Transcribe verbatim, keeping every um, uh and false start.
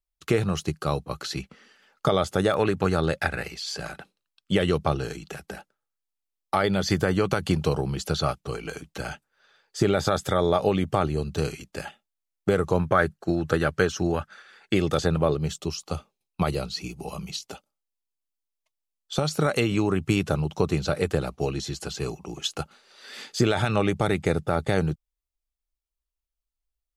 kehnosti kaupaksi. Kalastaja oli pojalle äreissään ja jopa löi tätä. Aina sitä jotakin torumista saattoi löytää, sillä Sastralla oli paljon töitä. Verkon paikkuuta ja pesua, iltasen valmistusta, majan siivoamista. Sastra ei juuri piitannut kotinsa eteläpuolisista seuduista, sillä hän oli pari kertaa käynyt